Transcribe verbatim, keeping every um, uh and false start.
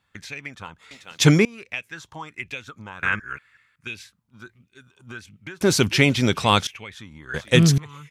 It's saving time. To me, at this point, it doesn't matter. This the, this business of changing the clocks twice a year. It's